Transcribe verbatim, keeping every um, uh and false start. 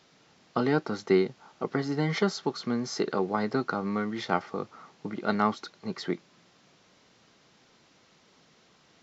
earlier Thursday a presidential spokesman said a wider government reshuffle would be announced next week